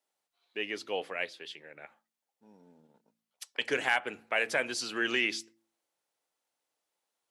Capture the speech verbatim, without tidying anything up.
Biggest goal for ice fishing right now. Hmm. It could happen by the time this is released.